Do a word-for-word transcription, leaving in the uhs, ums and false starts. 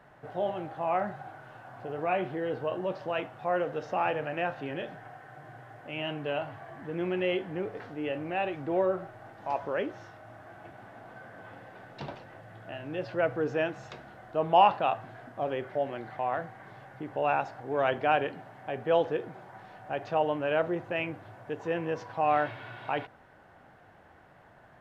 The Pullman car to the right here is what looks like part of the side of an F unit, and uh, the, pneumatic, the pneumatic door operates, and this represents the mock-up of a Pullman car. People ask where I got it. I built it. I tell them that everything that's in this car I